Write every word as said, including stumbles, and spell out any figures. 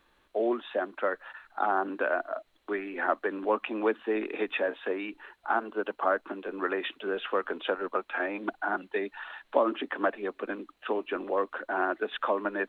old centre, and uh, we have been working with the H S E and the department in relation to this for a considerable time, and the voluntary committee have put in Trojan work. Uh, this culminated